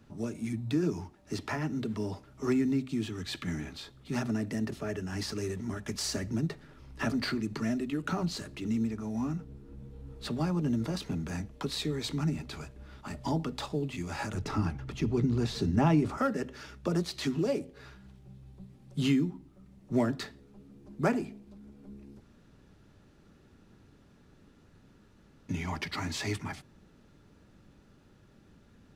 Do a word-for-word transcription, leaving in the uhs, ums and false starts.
What you do is patentable or a unique user experience. You haven't identified an isolated market segment, haven't truly branded your concept. You need me to go on? So why would an investment bank put serious money into it? I all but told you ahead of time, but you wouldn't listen. Now you've heard it, but it's too late. You weren't ready. New York to try and save my